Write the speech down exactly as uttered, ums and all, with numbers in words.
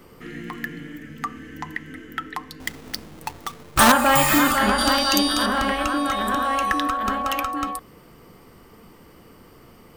Arbeiten, arbeiten, arbeiten, arbeiten.